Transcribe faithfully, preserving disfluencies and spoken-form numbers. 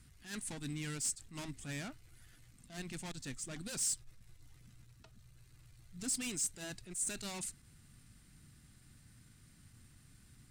and for the nearest non-player, and give out a text like this. This means that instead of